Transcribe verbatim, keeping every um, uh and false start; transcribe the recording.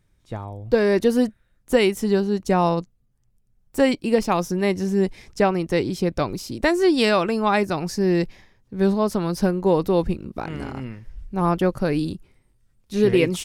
教，对对，就是这一次就是教这一个小时内就是教你这一些东西，但是也有另外一种是，比如说什么成果作品班啊，嗯嗯然后就可以就是连续